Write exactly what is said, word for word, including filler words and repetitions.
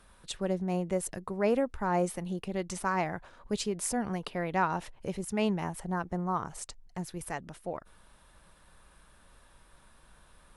which would have made this a greater prize than he could desire, which he had certainly carried off if his mainmast had not been lost, as we said before.